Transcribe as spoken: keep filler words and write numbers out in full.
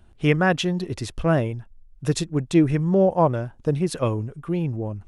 He imagined, it is plain, that it would do him more honour than his own green one.